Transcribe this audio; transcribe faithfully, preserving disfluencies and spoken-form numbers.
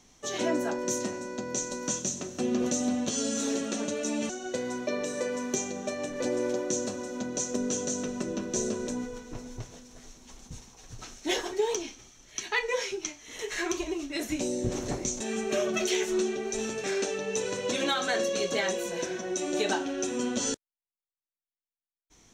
Put your hands up this time. No, I'm doing it. I'm doing it. I'm getting dizzy. No, be careful. You're not meant to be a dancer. Give up.